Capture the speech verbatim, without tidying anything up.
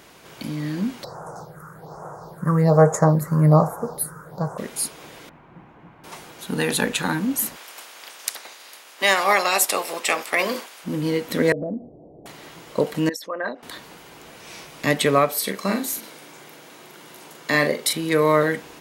And now we have our charms hanging off. Oops, backwards. So there's our charms. Now our last oval jump ring. We needed three of them. Open this one up. Add your lobster clasp. Add it to your